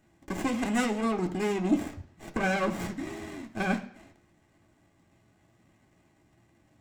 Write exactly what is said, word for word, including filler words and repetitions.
sehän ei ollut Levi Strauss.